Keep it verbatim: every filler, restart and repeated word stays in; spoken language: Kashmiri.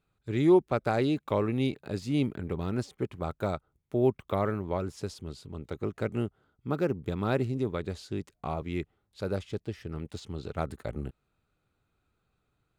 رِیو پتہٕ آیہِ کالونی عظیٖم انڈمانَس پٮ۪ٹھ واقعہ پورٹ کارن والیسَس منٛز منتقل کرنہٕ، مگر بٮ۪مارِ ہٕنٛدِ وجہہ سۭتۍ آو یہِ سداہ شیتھ شُنمتھس منٛز رد کرنہٕ۔